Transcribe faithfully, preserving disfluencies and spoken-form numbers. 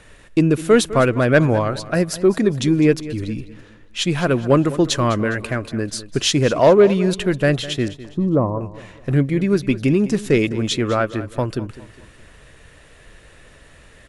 In the first part of my memoirs, I have spoken of Juliet's beauty. She had a wonderful charm in her countenance, but she had already used her advantages too long, and her beauty was beginning to fade when she arrived in Fontainebleau.